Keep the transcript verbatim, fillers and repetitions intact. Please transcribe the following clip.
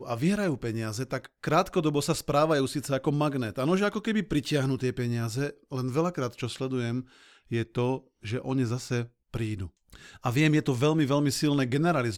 a vyhrajú peniaze, tak krátkodobo sa správajú síce ako magnet. Áno, že ako keby pritiahnu tie peniaze, len veľakrát, čo sledujem, je to, že oni zase prídu. A viem, je to veľmi, veľmi silné generalizovať.